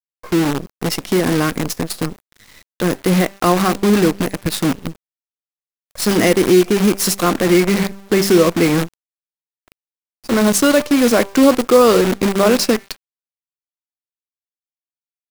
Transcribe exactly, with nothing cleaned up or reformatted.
kunne risikere en lang anstaltsdom. Så det her afhang udelukkende af personen. Sådan er det ikke. Helt så stramt er det ikke ridset op længere. Så man har siddet og kigget og sagt, du har begået en, en voldtægt,